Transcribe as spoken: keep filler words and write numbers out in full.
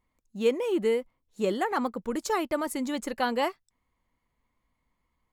என்ன இது எல்லாம் நமக்கு புடிச்ச ஐட்டமா செஞ்சு வச்சிருக்காங்க!